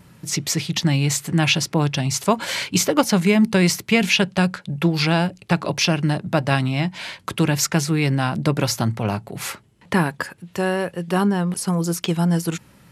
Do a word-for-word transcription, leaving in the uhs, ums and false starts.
psychicznej jest nasze społeczeństwo. I z tego, co wiem, to jest pierwsze tak duże, tak obszerne badanie, które wskazuje na dobrostan Polaków. Tak, te dane są uzyskiwane z różnych